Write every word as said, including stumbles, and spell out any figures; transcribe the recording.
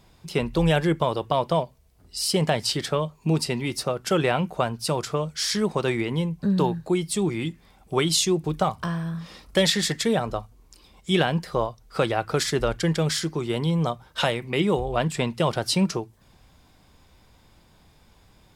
天东亚日报的报道，现代汽车目前预测这两款轿车失火的原因都归咎于维修不当、嗯、但是是这样的，伊兰特和雅克士的真正事故原因呢还没有完全调查清楚。